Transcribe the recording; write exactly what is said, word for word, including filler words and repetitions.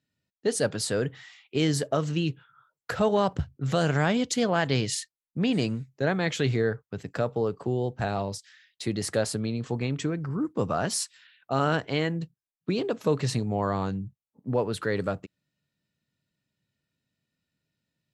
This episode is of the co-op Variety Lades, meaning that I'm actually here with a couple of cool pals to discuss a meaningful game to a group of us. Uh, and we end up focusing more on what was great about the